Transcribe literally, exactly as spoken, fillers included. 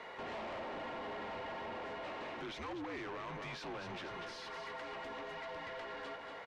There's no way around diesel engines.